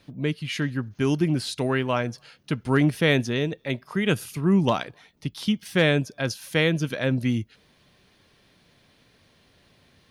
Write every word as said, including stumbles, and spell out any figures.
making sure you're building the storylines to bring fans in and create a through line to keep fans as fans of Envy